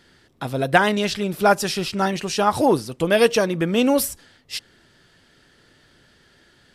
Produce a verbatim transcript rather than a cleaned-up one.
אבל עדיין יש לי אינפלציה של שניים שלושה אחוז. זאת אומרת שאני במינוס